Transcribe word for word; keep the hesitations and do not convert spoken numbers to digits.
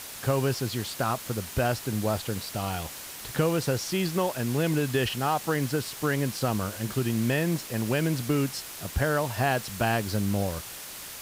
Tecovas is your stop for the best in Western style. Tecovas has seasonal and limited edition offerings this spring and summer, including men's and women's boots, apparel, hats, bags, and more.